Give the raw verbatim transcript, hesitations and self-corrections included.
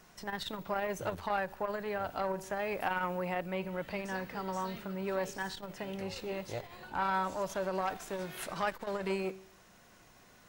international players of higher quality, I, I would say. Um, we had Megan Rapinoe come along from the U S national team this year. Yep. Um, also the likes of high quality